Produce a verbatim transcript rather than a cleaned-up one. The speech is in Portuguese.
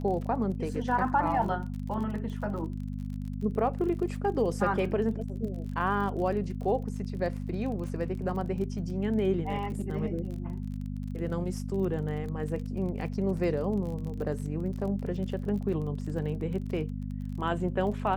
Pô, com a manteiga Isso já de cacau. Na panela ou no liquidificador? No próprio liquidificador. Só ah, que aí, por exemplo, assim, ah, o óleo de coco, se tiver frio, você vai ter que dar uma derretidinha nele, né? É, porque senão ele, né? ele não mistura, né? Mas aqui, aqui no verão, no, no Brasil, então pra gente é tranquilo, não precisa nem derreter. Mas então